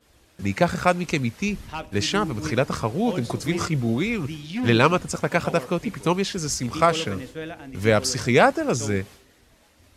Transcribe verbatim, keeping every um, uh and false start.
אני אקח אחד מכם איתי לשם, ובתחילת החרות הם כותבים חיבורים ללמה אתה צריך לקחת דווקא אותי, פתאום יש איזו שמחה שם. והפסיכיאטר הזה